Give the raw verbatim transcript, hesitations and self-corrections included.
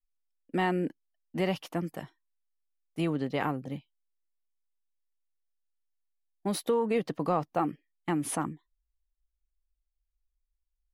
Men det räckte inte. Det gjorde det aldrig. Hon stod ute på gatan, ensam.